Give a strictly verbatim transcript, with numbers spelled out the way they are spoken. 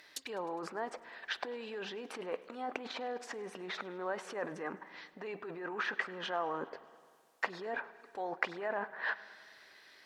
Успела узнать, что ее жители не отличаются излишним милосердием, да и поберушек не жалуют. Кьер, Пол Кьера